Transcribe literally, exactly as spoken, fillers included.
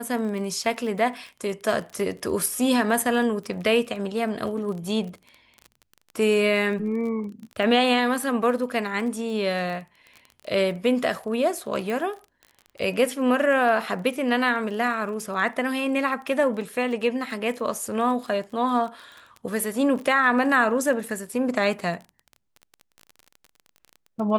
مثلا من الشكل ده تقصيها مثلا وتبداي تعمليها من اول وجديد. مم. تعمليها يعني مثلا برضو كان عندي آه، آه، بنت اخويا صغيرة. آه، جت في مرة حبيت ان انا اعمل لها عروسة وقعدت انا وهي نلعب كده، وبالفعل جبنا حاجات وقصيناها وخيطناها وفساتين وبتاع، عملنا عروسة بالفساتين بتاعتها. طب